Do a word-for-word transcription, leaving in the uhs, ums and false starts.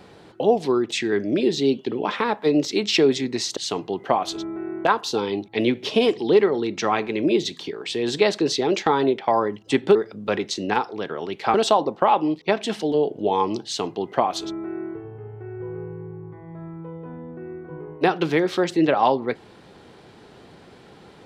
over to your music, then what happens, it shows you this sample process. Stop sign, and you can't literally drag any music here. So as you guys can see, I'm trying it hard to put, but it's not literally coming. To solve the problem, you have to follow one sample process. Now, the very first thing that I'll recommend